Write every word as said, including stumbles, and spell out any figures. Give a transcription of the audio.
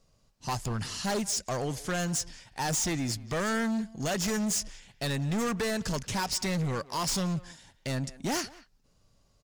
Hawthorne Heights, our old friends, As Cities Burn, legends, and a newer band called Capstan who are awesome. And yeah,